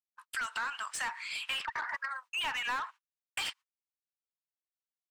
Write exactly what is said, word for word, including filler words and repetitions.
flotando. O sea, el carro se movía de lado.